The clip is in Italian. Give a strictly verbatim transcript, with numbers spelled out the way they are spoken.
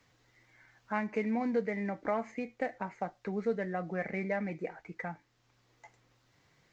Anche il mondo del no profit ha fatto uso della guerriglia mediatica.